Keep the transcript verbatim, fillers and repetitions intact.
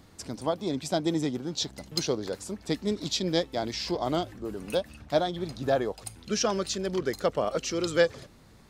sıkıntı var. Diyelim ki sen denize girdin, çıktın. Duş alacaksın. Teknenin içinde, yani şu ana bölümde herhangi bir gider yok. Duş almak için de buradaki kapağı açıyoruz ve